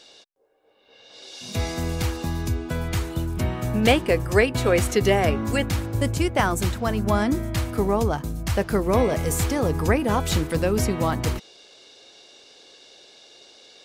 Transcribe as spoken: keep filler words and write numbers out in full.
Make a great choice today with the two thousand twenty-one Corolla. The Corolla is still a great option for those who want to